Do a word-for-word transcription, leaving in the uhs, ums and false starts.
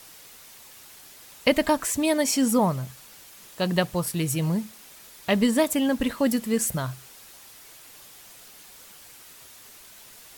Это как смена сезона, когда после зимы обязательно приходит весна.